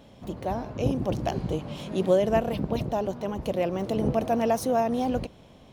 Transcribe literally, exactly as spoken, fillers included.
Es importante y poder dar respuesta a los temas que realmente le importan a la ciudadanía es lo que